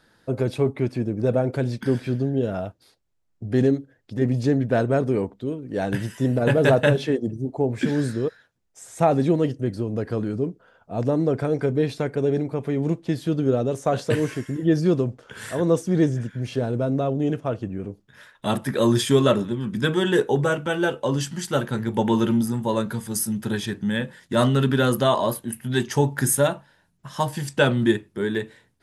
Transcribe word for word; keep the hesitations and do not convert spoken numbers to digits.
Aga çok kötüydü. Bir de ben Kalecik'te okuyordum ya. Benim gidebileceğim bir berber de yoktu. Yani gittiğim berber zaten şeydi, bizim komşumuzdu. Sadece ona gitmek zorunda kalıyordum. Adam da kanka beş dakikada benim kafayı vurup kesiyordu birader. Saçlar o şekilde geziyordum. Ama nasıl bir rezillikmiş yani. Ben daha bunu yeni fark ediyorum. Artık alışıyorlardı değil mi? Bir de böyle o berberler alışmışlar kanka babalarımızın falan kafasını tıraş etmeye. Yanları biraz daha az, üstü de çok kısa. Hafiften bir böyle